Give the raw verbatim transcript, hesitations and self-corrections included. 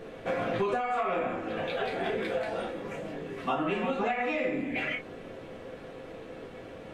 কোথাও চলে না। মানুষ দেখেন